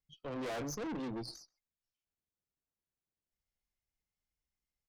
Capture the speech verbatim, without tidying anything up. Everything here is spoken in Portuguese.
Familiares e amigos.